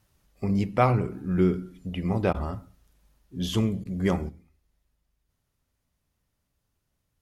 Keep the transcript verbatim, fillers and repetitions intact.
On y parle le du mandarin zhongyuan.